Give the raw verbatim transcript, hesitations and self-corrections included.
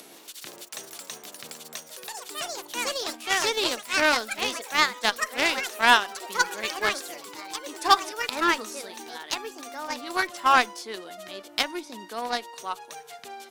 City of Crows makes it very proud to be the Great Western. He talked endlessly about it. He worked hard too and made everything go like clockwork.